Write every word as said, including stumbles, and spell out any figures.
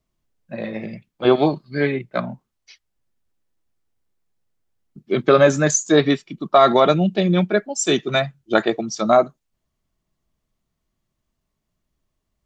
É, eu vou ver então. Pelo menos nesse serviço que tu tá agora, não tem nenhum preconceito, né? Já que é comissionado.